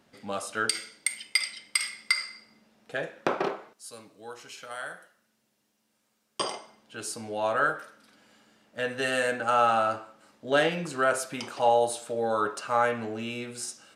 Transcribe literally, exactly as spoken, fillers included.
mustard, okay, some Worcestershire, just some water, and then uh, Lang's recipe calls for thyme leaves.